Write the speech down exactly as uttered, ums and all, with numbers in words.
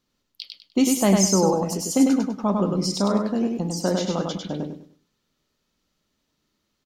This they saw as a central problem historically and sociologically.